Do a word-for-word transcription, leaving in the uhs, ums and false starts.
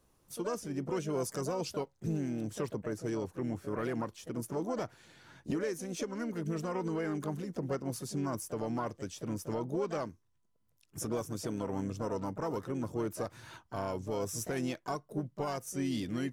Суда, среди прочего, сказал, что все, что происходило в Крыму в феврале-марте две тысячи четырнадцатого года, является ничем иным, как международным военным конфликтом, поэтому с восемнадцатого марта две тысячи четырнадцатого года, согласно всем нормам международного права, Крым находится а, в состоянии оккупации. Ну и